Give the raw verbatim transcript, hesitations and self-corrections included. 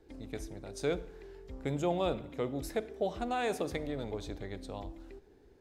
있겠습니다. 즉 근종은 결국 세포 하나에서 생기는 것이 되겠죠.